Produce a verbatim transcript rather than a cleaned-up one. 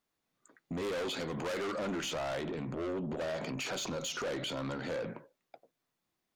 Males have a brighter underside and bold black and chestnut stripes on their head.